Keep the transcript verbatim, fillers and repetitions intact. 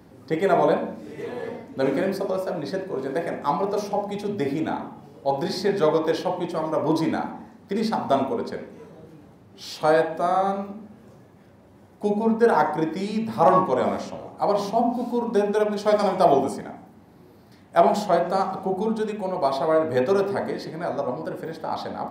ঠিক না বলেন? নবী করিম সাল্লাল্লাহু আলাইহি ওয়াসাল্লাম নিষেধ করেছেন। দেখেন, আমরা তো সব কিছু দেখি না, অদৃশ্যের জগতের সব কিছু আমরা বুঝি না। তিনি সাবধান করেছেন, শয়তান কুকুরদের আকৃতি ধারণ করে অনেক সময়। আবার সব কুকুরদের আপনি শয়তান আমি তা বলতেছি না। এবং শয়তান কুকুর যদি কোনো বাসা বাড়ির ভেতরে থাকে, সেখানে আল্লাহর রহমতের ফেরেশতা আসে না।